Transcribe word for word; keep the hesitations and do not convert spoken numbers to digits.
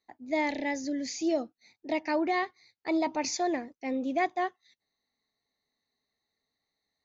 de resolució recaurà en la persona candidata